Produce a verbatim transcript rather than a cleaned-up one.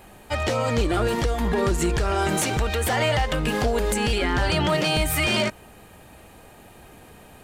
Toni na wendo mbozi kan siputu salela tukikutia ulimunisi